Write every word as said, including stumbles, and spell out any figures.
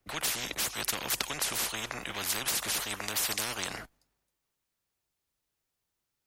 Gucci spielte oft unzufrieden über selbstgeschriebene Szenarien.